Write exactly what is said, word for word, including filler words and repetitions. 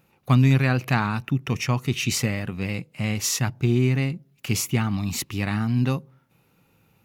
quando in realtà tutto ciò che ci serve è sapere che stiamo ispirando